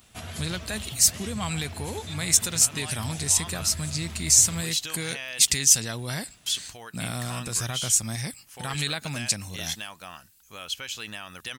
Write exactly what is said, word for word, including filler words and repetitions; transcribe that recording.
मुझे लगता है कि इस पूरे मामले को मैं इस तरह से देख रहा हूँ, जैसे कि आप समझिए कि इस समय एक स्टेज सजा हुआ है, दशहरा का समय है, रामलीला का मंचन हो रहा है।